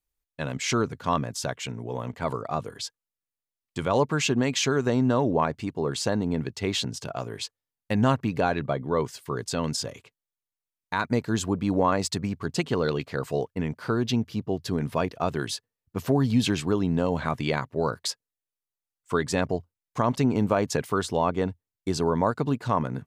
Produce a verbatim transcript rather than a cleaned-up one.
and I'm sure the comment section will uncover others. Developers should make sure they know why people are sending invitations to others and not be guided by growth for its own sake. App makers would be wise to be particularly careful in encouraging people to invite others before users really know how the app works. For example, prompting invites at first login is a remarkably common